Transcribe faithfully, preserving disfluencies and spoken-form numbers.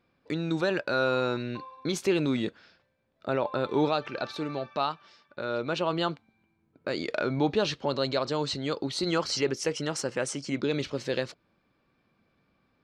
une nouvelle euh, Mystérinouille. Alors, euh, Oracle, absolument pas. Euh, moi, j'aimerais bien... Euh, bon, au pire, je prendrais Gardien ou Seigneur. Ou Seigneur, si j'avais cinq Seigneurs, ça fait assez équilibré, mais je préférais...